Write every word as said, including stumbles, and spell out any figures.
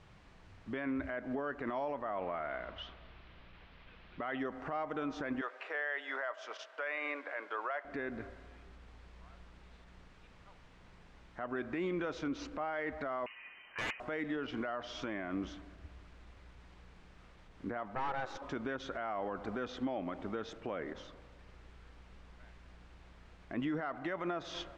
been at work in all of our lives. By your providence and your care, you have sustained and directed, have redeemed us in spite of failures and our sins, and have brought us to this hour, to this moment, to this place. And you have given us